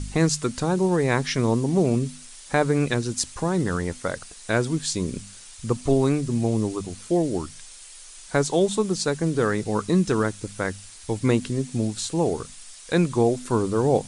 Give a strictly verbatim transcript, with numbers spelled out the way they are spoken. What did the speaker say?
hence the tidal reaction on the Moon having as its primary effect, as we've seen, the pulling the Moon a little forward, has also the secondary or indirect effect of making it move slower and go further off.